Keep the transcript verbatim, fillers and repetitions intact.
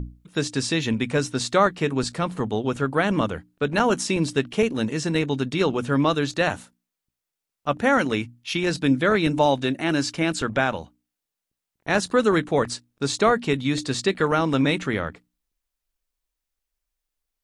this decision because the star kid was comfortable with her grandmother, but now it seems that Caitlyn isn't able to deal with her mother's death. Apparently, she has been very involved in Anna's cancer battle. As per the reports, the star kid used to stick around the matriarch,